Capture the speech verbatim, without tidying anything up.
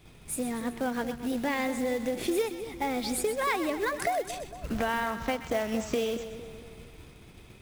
C'est un rapport avec des bases de fusée. Euh, je sais pas, il y a plein de trucs. Bah en fait, euh, c'est...